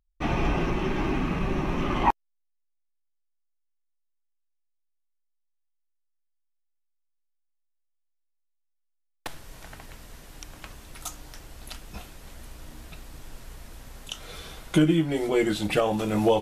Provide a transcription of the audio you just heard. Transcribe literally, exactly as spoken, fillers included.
Good evening, ladies and gentlemen, and welcome.